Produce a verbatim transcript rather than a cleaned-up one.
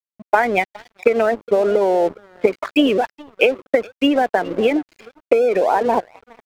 campaña que no es solo festiva, es festiva también, pero a la vez